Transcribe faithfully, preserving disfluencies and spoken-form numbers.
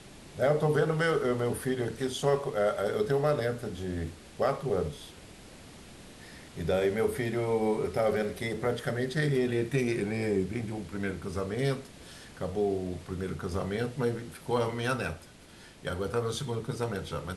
É, eu estou vendo meu, meu filho aqui só. eh, Eu tenho uma neta de quatro anos. E daí meu filho, eu estava vendo que praticamente ele, ele tem, ele vem de um primeiro casamento, acabou o primeiro casamento, mas ficou a minha neta. E agora está no segundo casamento já. Mas